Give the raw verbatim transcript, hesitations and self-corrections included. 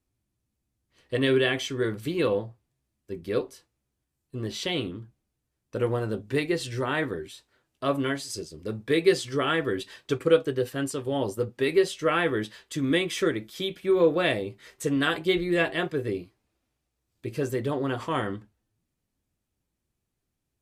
And it would actually reveal the guilt and the shame that are one of the biggest drivers of narcissism, the biggest drivers to put up the defensive walls, the biggest drivers to make sure to keep you away, to not give you that empathy because they don't want to harm